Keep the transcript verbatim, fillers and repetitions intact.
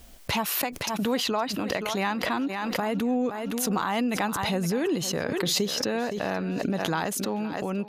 perfekt, perfekt durchleuchten und erklären kann, weil du, weil du zum einen eine ganz persönliche Geschichte ähm, mit Leistung und